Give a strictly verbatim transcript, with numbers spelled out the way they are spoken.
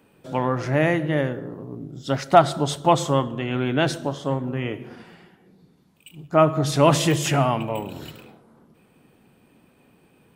Raspoloženje, za šta smo sposobni ili nesposobni, kako se osjećamo.